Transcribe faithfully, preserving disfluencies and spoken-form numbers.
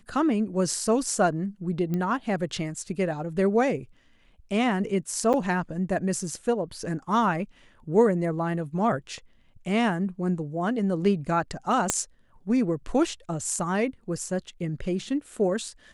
coming was so sudden we did not have a chance to get out of their way. And it so happened that Missus Phillips and I were in their line of march, and when the one in the lead got to us, we were pushed aside with such impatient force